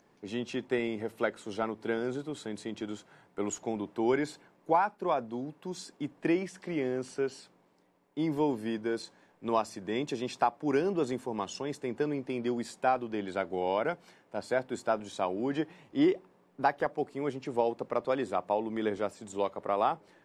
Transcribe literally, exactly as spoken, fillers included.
A gente tem reflexos já no trânsito, sendo sentidos pelos condutores, quatro adultos e três crianças envolvidas no acidente. A gente está apurando as informações, tentando entender o estado deles agora, tá certo? O estado de saúde, e daqui a pouquinho a gente volta para atualizar. Paulo Miller já se desloca para lá.